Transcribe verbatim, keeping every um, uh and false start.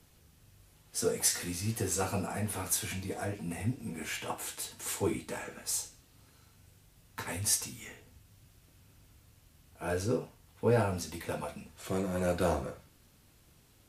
So exquisite Sachen einfach zwischen die alten Hemden gestopft. Pfui, Dalmes. Kein Stil. Also, woher haben Sie die Klamotten? Von einer Dame.